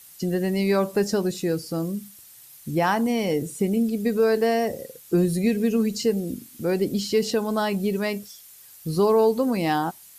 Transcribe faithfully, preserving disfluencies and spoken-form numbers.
Şimdi de New York'ta çalışıyorsun. Yani senin gibi böyle özgür bir ruh için böyle iş yaşamına girmek zor oldu mu ya?